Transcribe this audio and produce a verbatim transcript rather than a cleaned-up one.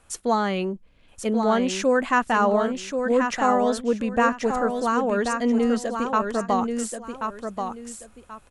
flying. In one short half hour, Lord Charles would be back with her flowers and news of the opera box.